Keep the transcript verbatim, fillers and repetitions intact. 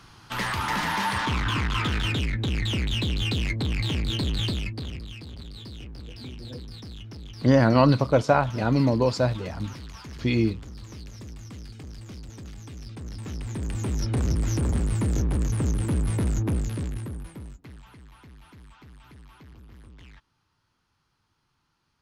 ايه هنقعد نفكر ساعة يا عم؟ الموضوع سهل يا عم. في ايه؟